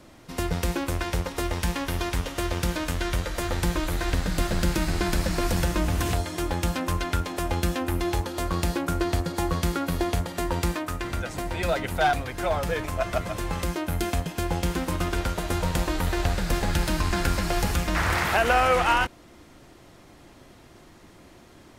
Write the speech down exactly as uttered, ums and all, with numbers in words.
Doesn't feel like a family car, this. Hello and